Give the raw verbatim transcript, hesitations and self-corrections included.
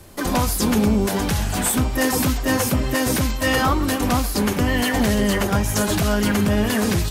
Sute, sute, sute, sute, am nevoie, sute, hai să-și